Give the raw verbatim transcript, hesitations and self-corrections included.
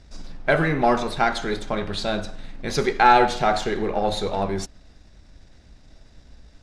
Every marginal tax rate is twenty percent, and so the average tax rate would also obviously